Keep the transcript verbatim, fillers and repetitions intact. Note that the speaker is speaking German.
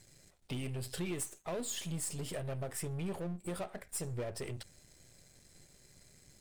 Die Industrie ist ausschließlich an der Maximierung ihrer Aktienwerte interessiert.